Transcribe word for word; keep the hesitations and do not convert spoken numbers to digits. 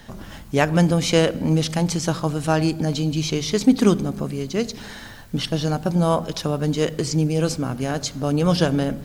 Jak będą się mieszkańcy zachowywali na dzień dzisiejszy, jest mi trudno powiedzieć. Myślę, że na pewno trzeba będzie z nimi rozmawiać, bo nie możemy